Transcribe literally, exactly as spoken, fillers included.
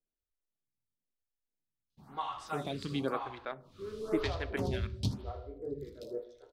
Soltanto vivere la tua vita. Ti devi sempre impegnare.